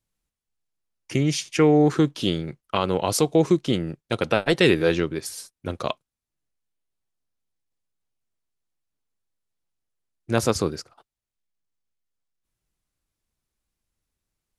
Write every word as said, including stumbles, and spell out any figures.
錦糸町付近、あの、あそこ付近、なんか大体で大丈夫です。なんか、なさそうですか？